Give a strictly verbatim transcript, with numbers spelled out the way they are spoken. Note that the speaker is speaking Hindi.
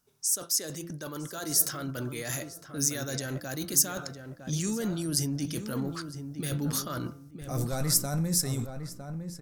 सबसे अधिक दमनकारी स्थान बन गया है। ज्यादा जानकारी के साथ यूएन न्यूज़ हिंदी के प्रमुख महबूब खान। अफगानिस्तान में संयुक्त